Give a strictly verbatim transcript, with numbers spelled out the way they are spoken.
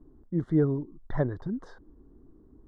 You feel penitent?